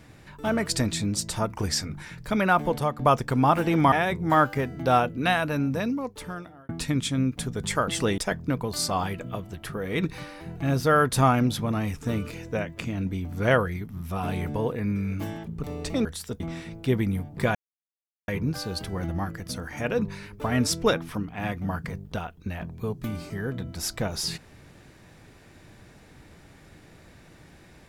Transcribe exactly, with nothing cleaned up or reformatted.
I'm Extension's Todd Gleason. Coming up, we'll talk about the commodity market, ag market dot net, and then we'll turn our attention to the chartly technical side of the trade, as there are times when I think that can be very valuable in potentially giving you guidance as to where the markets are headed. Brian Splitt from ag market dot net will be here to discuss